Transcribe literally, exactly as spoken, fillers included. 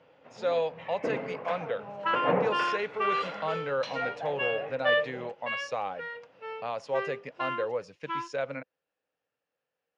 So, I'll take the under. I feel safer with the under on the total than I do on a side. Uh, so I'll take the under. What is it, fifty-seven and